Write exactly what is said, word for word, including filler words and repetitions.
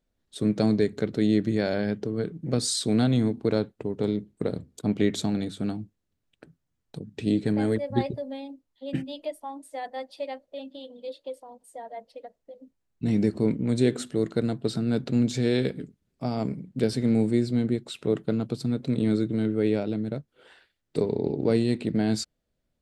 सुनता हूँ देखकर तो ये भी आया है, तो फिर बस सुना नहीं हूँ पूरा, टोटल पूरा कंप्लीट सॉन्ग नहीं सुना हूँ। तो ठीक है, मैं वैसे भाई वही। तुम्हें हिंदी के सॉन्ग्स ज्यादा अच्छे लगते हैं कि इंग्लिश के सॉन्ग्स ज्यादा अच्छे लगते हैं? नहीं देखो, मुझे एक्सप्लोर करना पसंद है, तो मुझे आ, जैसे कि मूवीज़ में भी एक्सप्लोर करना पसंद है, तो म्यूज़िक में भी वही हाल है मेरा। तो वही है कि मैं